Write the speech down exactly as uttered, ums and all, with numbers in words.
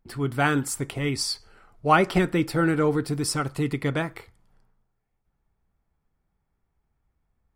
to advance the case. Why can't they turn it over to the Sûreté de Québec?